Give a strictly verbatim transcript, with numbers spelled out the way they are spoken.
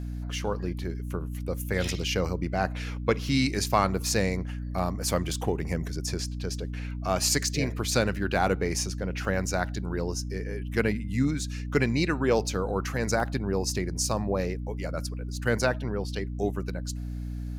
shortly to for, for the fans of the show, he'll be back, but he is fond of saying, um, so I'm just quoting him because it's his statistic, uh, sixteen percent of your database is going to transact in real estate, going to use, going to need a realtor or transact in real estate in some way. Oh yeah, that's what it is. Transact in real estate over the next